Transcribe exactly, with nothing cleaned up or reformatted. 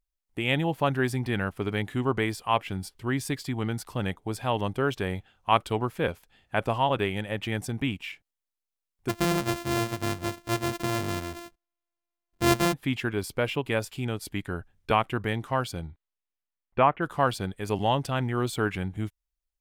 The annual fundraising dinner for the Vancouver-based Options three sixty Women's Clinic was held on Thursday, October fifth, at the Holiday Inn at Jansen Beach. The event featured as special guest keynote speaker, Doctor Ben Carson. Doctor Carson is a longtime neurosurgeon who